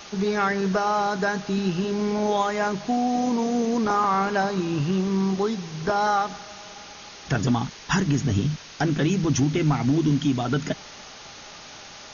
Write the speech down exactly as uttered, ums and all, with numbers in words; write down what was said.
بعبادتهم ويكونون عليهم ضدا। तर्जमा, हरगिज नहीं, अनकरीब वो झूठे माबूद उनकी इबादत कर